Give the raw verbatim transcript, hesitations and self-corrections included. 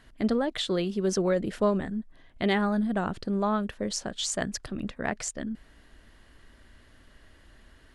Intellectually, he was a worthy foeman, and Alan had often longed for such sense coming to Rexton.